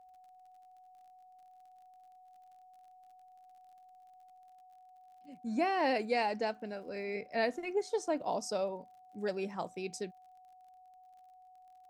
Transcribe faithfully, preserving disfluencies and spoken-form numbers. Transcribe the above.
Yeah, yeah, definitely. And I think it's just like also really healthy to